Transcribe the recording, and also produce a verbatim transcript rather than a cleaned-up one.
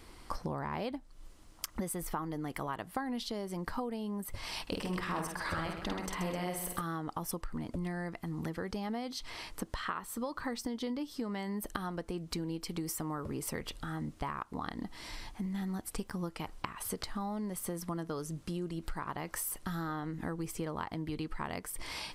chloride. This is found in like a lot of varnishes and coatings. It can cause chronic dermatitis, um, also permanent nerve and liver damage. It's a possible carcinogen to humans, um, but they do need to do some more research on that one. And then let's take a look at acetone. This is one of those beauty products, um, or we see it a lot in beauty products.